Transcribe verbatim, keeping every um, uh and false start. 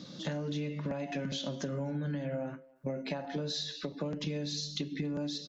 Elegiac writers of the Roman era were Catullus, Propertius, Tibullus,